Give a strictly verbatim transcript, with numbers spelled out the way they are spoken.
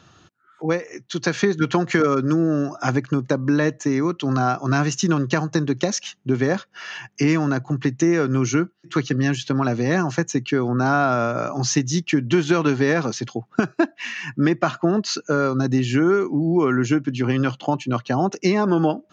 Ouais, tout à fait. D'autant que nous, on, avec nos tablettes et autres, on a, on a investi dans une quarantaine de casques de V R et on a complété euh, nos jeux. Toi qui aimes bien justement la V R, en fait, c'est qu'on a, euh, on s'est dit que deux heures de V R, c'est trop. Mais par contre, euh, on a des jeux où euh, le jeu peut durer une heure trente, une heure quarante et à un moment,